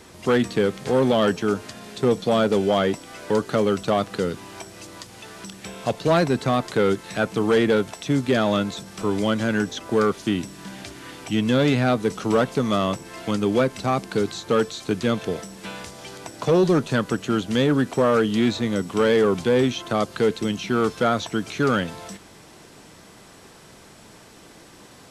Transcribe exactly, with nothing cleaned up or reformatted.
spray tip or larger to apply the white or color top coat. Apply the top coat at the rate of two gallons per one hundred square feet. You know you have the correct amount when the wet top coat starts to dimple. Colder temperatures may require using a gray or beige top coat to ensure faster curing.